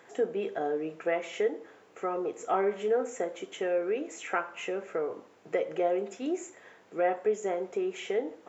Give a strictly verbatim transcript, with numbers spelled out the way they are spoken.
to be a regression from its original statutory structure from that guarantees representation